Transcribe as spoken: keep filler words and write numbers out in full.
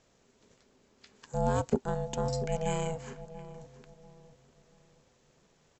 влад антон беляев.